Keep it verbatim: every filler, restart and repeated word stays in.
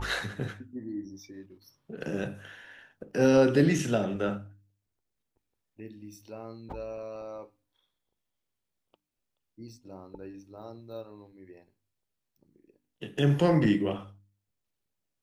Divisi, sì, giusto. Eh, eh, dell'Islanda. Dell'Islanda, Islanda, Islanda, no, non mi viene. Non mi viene. È un po' ambigua.